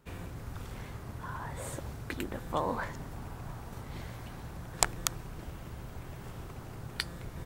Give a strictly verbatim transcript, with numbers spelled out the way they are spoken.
Oh, so beautiful.